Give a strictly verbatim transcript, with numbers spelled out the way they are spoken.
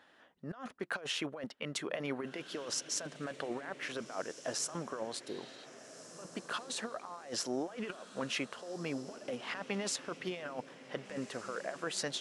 Not because she went into any ridiculous sentimental raptures about it, as some girls do, but because her eyes lighted up when she told me what a happiness her piano had been to her ever since